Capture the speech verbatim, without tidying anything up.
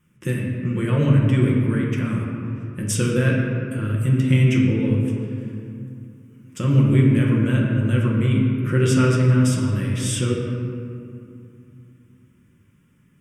then we all want to do a great job. And so that uh, intangible of someone we've never met and will never meet criticizing us on a so